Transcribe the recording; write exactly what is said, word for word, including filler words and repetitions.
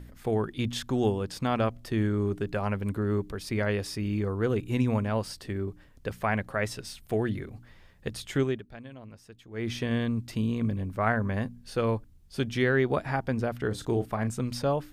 for each school. It's not up to the Donovan Group or C I S E or really anyone else to define a crisis for you. It's truly dependent on the situation, team, and environment. So, so Jerry, what happens after a school finds themselves